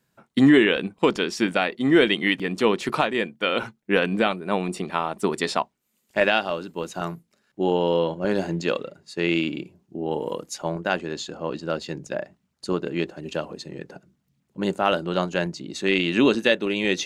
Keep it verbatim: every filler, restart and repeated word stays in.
音乐人，或者是在音乐领域研究区块链的人这样子。那我们请他自我介绍。嗨，大家好，我是博昌，我玩乐团很久了，所以我从大学的时候一直到现在做的乐团就叫回声乐团。我们也发了很多张专辑，所以如果是在独立音乐圈